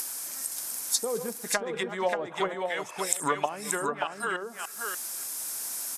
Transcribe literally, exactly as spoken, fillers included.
So just to kind of give you all a quick, quick reminder, reminder